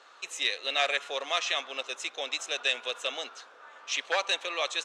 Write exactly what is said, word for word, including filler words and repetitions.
în a reforma și a îmbunătăți condițiile de învățământ și poate în felul acesta